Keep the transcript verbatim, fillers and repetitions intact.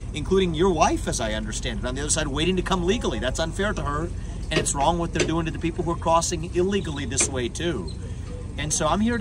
including your wife, as I understand it, on the other side, waiting to come legally. That's unfair to her, and it's wrong what they're doing to the people who are crossing illegally this way too. And so I'm here